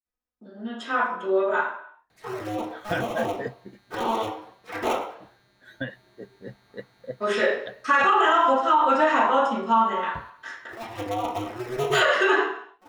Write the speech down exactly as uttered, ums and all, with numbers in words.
嗯，那差不多吧。不是，海豹难道不胖？我觉得海豹挺胖的呀。